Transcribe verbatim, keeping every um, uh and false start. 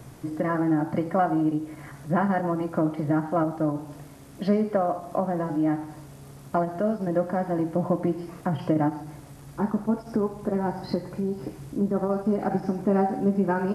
strávená pri klavíri, za harmonikou či za flautou, že je to oveľa viac. Ale to sme dokázali pochopiť až teraz. Ako podstup pre vás všetkých mi dovolte, aby som teraz medzi vami